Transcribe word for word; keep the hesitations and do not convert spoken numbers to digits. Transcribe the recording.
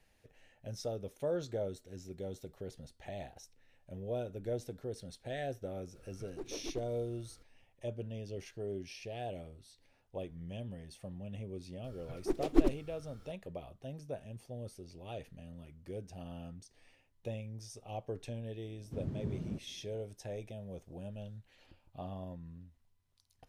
And so the first ghost is the Ghost of Christmas Past. And what the Ghost of Christmas Past does is it shows Ebenezer Scrooge's shadows, like memories from when he was younger, like stuff that he doesn't think about, things that influence his life, man, like good times, things, opportunities that maybe he should have taken with women, um,